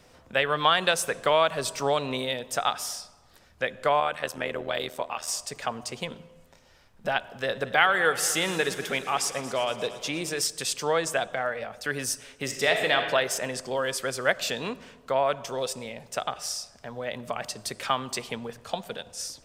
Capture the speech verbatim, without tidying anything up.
They remind us that God has drawn near to us, that God has made a way for us to come to him, that the, the barrier of sin that is between us and God, that Jesus destroys that barrier through his, his death in our place and his glorious resurrection. God draws near to us, and we're invited to come to him with confidence.